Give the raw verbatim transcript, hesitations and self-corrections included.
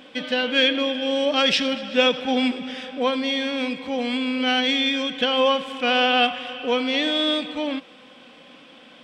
لتبلغوا أشدكم ومنكم من يتوفى ومنكم